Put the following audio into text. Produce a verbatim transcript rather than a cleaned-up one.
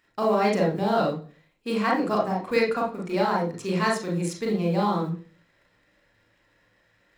Oh, I don't know. He hadn't got that queer cock of the eye that he has when he's spinning a yarn.